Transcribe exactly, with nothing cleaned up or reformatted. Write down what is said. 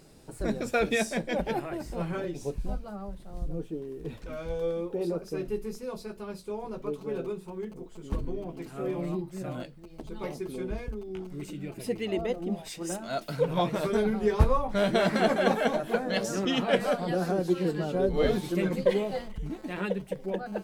Ça vient. Non, euh, ça, ça a été testé dans certains restaurants, on n'a pas trouvé la bonne formule pour que ce soit bon en texture et en goût. C'est pas exceptionnel ou... C'était les bêtes qui mangeaient ça. Il fallait nous le dire avant. Merci. Terrain de petits pois.